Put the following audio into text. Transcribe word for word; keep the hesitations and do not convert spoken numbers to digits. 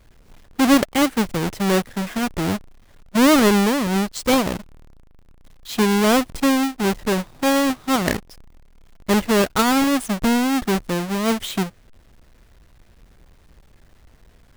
He did everything to make her happy, more and more each day. She loved him with her whole heart, and her eyes beamed with the love she